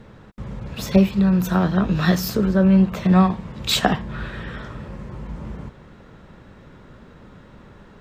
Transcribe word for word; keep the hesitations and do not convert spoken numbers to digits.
Sei fidanzata? Ma assolutamente no, cioè